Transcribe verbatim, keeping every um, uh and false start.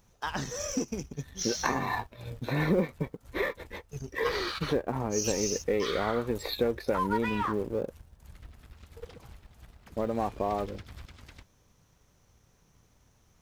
Oh, he's like, hey, all of his strokes are meaning to it, but what of my father?